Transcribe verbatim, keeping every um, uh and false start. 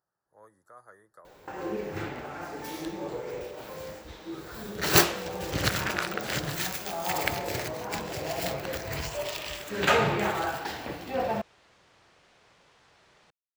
我而家喺九。